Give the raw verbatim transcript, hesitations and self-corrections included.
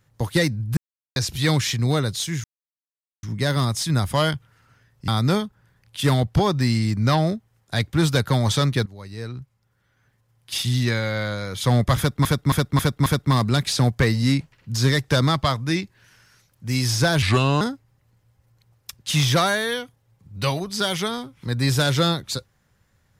pour qu'il y ait des espions chinois là-dessus, je, je vous garantis une affaire. Il y en a qui n'ont pas des noms avec plus de consonnes que de voyelles, qui euh, sont parfaitement, parfaitement, parfaitement, parfaitement blancs, qui sont payés directement par des, des agents qui gèrent d'autres agents, mais des agents